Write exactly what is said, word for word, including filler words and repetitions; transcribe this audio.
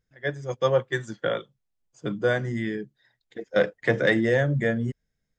الحاجات دي تعتبر كنز فعلا. صدقني، كانت كانت ايام جميله.